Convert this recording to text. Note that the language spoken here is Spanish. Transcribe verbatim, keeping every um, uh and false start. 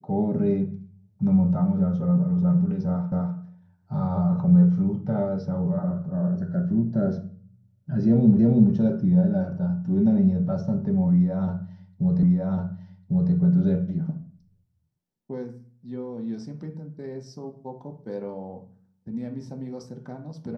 corre, nos montamos a, los a los árboles a, a, a comer frutas, a, a, a sacar frutas. Hacíamos, hacíamos muchas actividades, la verdad. Tuve una niñez bastante movida, como te, vida, como te cuento, Sergio. Pues yo, yo siempre intenté eso un poco, pero tenía mis amigos cercanos, pero